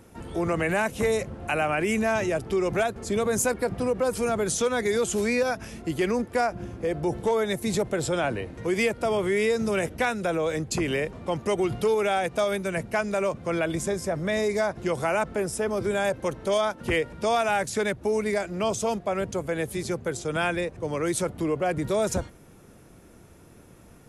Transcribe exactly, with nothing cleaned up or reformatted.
Un homenaje a la Marina y a Arturo Prat, sino pensar que Arturo Prat fue una persona que dio su vida y que nunca eh, buscó beneficios personales. Hoy día estamos viviendo un escándalo en Chile con Procultura, estamos viendo un escándalo con las licencias médicas y ojalá pensemos de una vez por todas que todas las acciones públicas no son para nuestros beneficios personales, como lo hizo Arturo Prat y todas esas